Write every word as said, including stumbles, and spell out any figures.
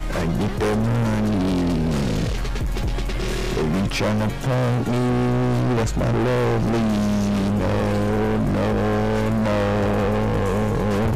Lagi temani berbincang about me. That's my lovely. No, no, no.